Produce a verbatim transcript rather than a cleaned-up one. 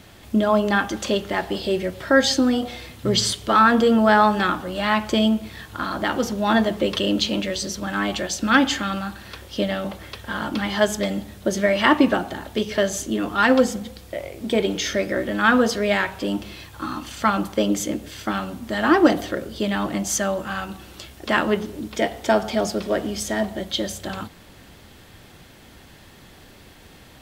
knowing not to take that behavior personally, responding well, not reacting. Uh, that was one of the big game changers, is when I addressed my trauma. You know, uh, my husband was very happy about that, because, you know, I was getting triggered and I was reacting uh, from things in, from that I went through, you know, and so um, that would de dovetails with what you said, but just uh,